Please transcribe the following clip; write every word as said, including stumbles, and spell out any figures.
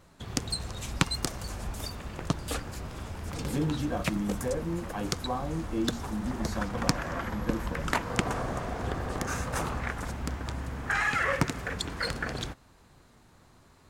Venne girato in interni ai Flying A Studio di Santa Barbara, in California.